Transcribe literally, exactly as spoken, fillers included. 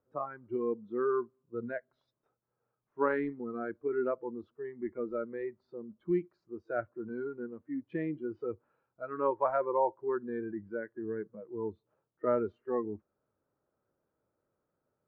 time to observe the next frame when I put it up on the screen because I made some tweaks this afternoon and a few changes. So I don't know if I have it all coordinated exactly right, but we'll try to struggle.